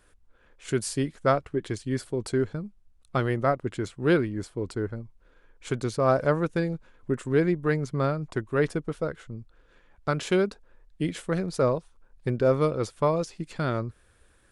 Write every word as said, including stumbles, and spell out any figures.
should seek that which is useful to him, I mean that which is really useful to him, should desire everything which really brings man to greater perfection, and should, each for himself, endeavour as far as he can